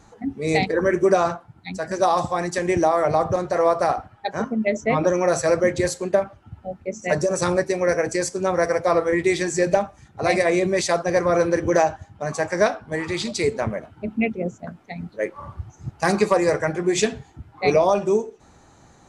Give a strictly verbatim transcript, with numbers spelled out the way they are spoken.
మీ pyramid కూడా చక్కగా ఆహ్వానించండి. Lockdown తర్వాత అందరం కూడా సెలబ్రేట్ చేసుకుంటాం. సజ్జన సాంగత్యం కూడా అక్కడ చేసుకుందాం, రకరకాల మెడిటేషన్స్ చేద్దాం. అలాగే ఐఎంఏ షాద్ నగర్ వారందరికి కూడా మనం చక్కగా మెడిటేషన్ చేద్దాం madam. Right, thank you for your contribution. Will all do